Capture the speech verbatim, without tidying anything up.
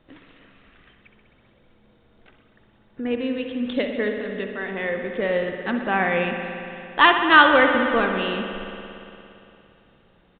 Maybe we can get her some different hair because, I'm sorry, that's not working for me.